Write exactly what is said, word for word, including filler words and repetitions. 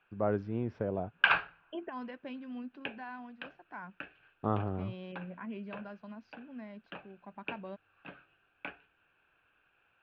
Barzinhos, sei lá. Então, depende muito da onde você tá. Aham. É, a região da Zona Sul, né? Tipo, Copacabana.